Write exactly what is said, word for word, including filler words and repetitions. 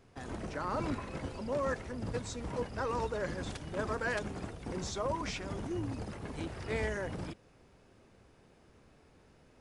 And John, a more convincing Othello there has never been, and so shall you. Take care.